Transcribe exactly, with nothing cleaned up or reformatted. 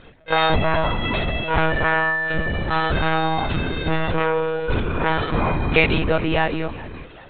Querido diario.